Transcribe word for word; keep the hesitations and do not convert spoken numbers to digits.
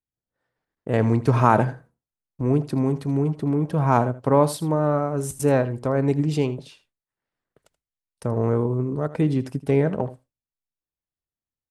É muito rara. Muito, muito, muito, muito rara. Próxima a zero. Então é negligente. Então eu não acredito que tenha, não.